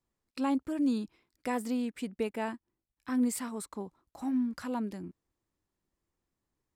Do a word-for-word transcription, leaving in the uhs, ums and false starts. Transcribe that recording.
क्लाइन्टफोरनि गाज्रि फिडबेकआ आंनि साहसखौ खम खालामदों।